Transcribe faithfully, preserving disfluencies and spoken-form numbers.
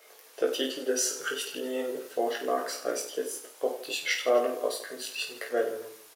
Der Titel des Richtlinienvorschlags heißt jetzt "Optische Strahlung aus künstlichen Quellen".